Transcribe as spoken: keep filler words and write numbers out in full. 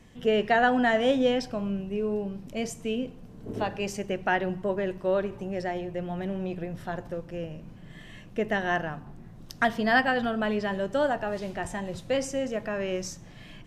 Que cada una d'elles, com diu Esti, fa que se te pare un poc el cor i tingues ahí, de moment, un microinfarto que, que t'agarra. Al final acabes normalitzant-lo tot, acabes encaixant les peces i acabes